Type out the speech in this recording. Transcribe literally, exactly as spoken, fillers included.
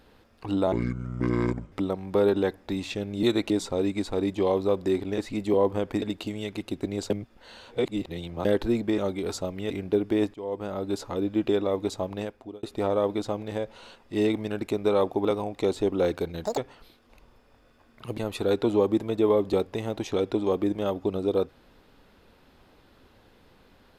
Lineman, plumber, electrician, ये देखिए सारी की सारी जॉब्स आप देख लें। इसकी जॉब है फिर लिखी हुई है कि कितनी नहीं, मैट्रिक पे आगे असामियाँ, इंटर बेस जॉब है, आगे सारी डिटेल आपके सामने है, पूरा इश्तिहार आपके सामने है। एक मिनट के अंदर आपको बताऊँ कैसे अप्लाई करना है, ठीक है। अभी हम शराइत व ज़वाबित में जब आप जाते हैं तो शराइत व ज़वाबित में आपको नज़र आता